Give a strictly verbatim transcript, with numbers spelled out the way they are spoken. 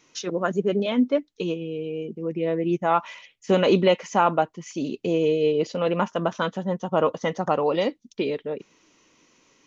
conoscevo quasi per niente e devo dire la verità, sono i Black Sabbath, sì, e sono rimasta abbastanza senza, paro- senza parole per